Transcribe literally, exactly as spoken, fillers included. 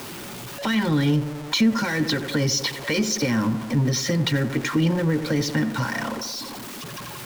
Finally, two cards are placed face down in the center between the replacement piles.